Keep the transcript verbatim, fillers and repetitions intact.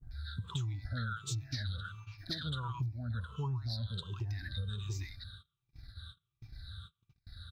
between Paris and Hitler, Hildebrand combined a horizontal identity that is a